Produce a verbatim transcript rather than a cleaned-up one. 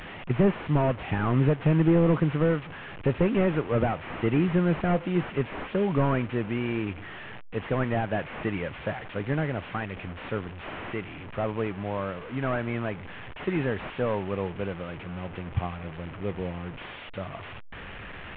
It's those small towns that tend to be a little conservative. The thing is about cities in the Southeast, it's still going to be, it's going to have that city effect. Like, you're not going to find a conservative city. Probably more, you know what I mean? Like, cities are still a little bit of a, like a melting pot of like liberal arts stuff.